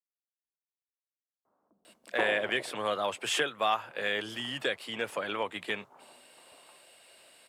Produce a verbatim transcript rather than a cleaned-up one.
af virksomheder, der jo specielt var øh, lige da Kina for alvor gik ind.